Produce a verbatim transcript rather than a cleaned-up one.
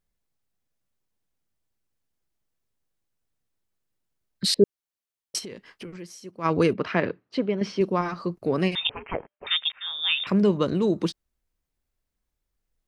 是。且就是西瓜我也不太这边的西瓜和国内它们的纹路不是